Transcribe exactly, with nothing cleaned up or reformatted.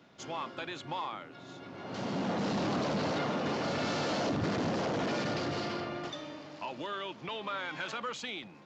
Swamp that is Mars. A world no man has ever seen.